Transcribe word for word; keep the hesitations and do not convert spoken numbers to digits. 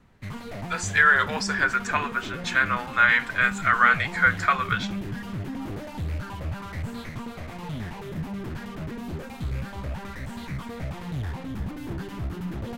This area also has a television channel named as Araniko Television.